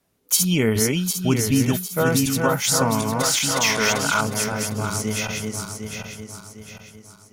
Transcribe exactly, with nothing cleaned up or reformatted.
Tears would be the first Rush song to feature an outside musician.